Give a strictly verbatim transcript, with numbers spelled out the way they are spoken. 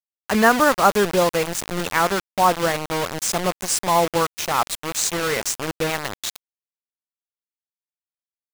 A number of other buildings in the outer quadrangle and some of the small workshops were seriously damaged.